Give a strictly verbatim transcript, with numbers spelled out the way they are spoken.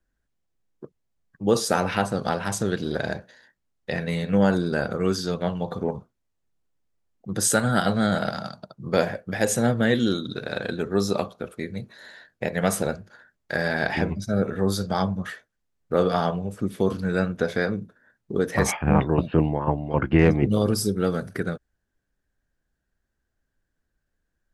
بص، على حسب على حسب ال يعني نوع الرز ونوع المكرونة. بس انا انا بح- بحس ان انا مايل للرز اكتر، فاهمني؟ يعني مثلا آه، احب مم. مثلا الرز المعمر، اللي هو بيبقى معمول في الفرن ده، انت فاهم؟ وتحس صح، الرز المعمر تحس جامد. ان هو رز بلبن كده.